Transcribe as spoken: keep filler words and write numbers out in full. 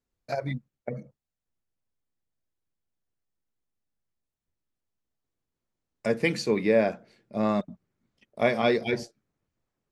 Have you? I think so. Yeah. Um, I, I, I